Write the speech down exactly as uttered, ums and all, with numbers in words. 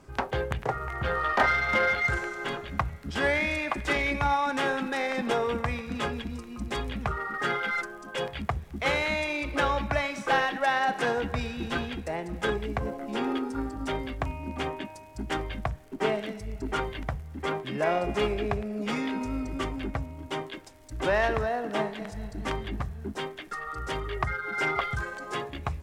Drifting on a memory, ain't no place I'd rather be than with you. Yeah, loving you. Well, well, well.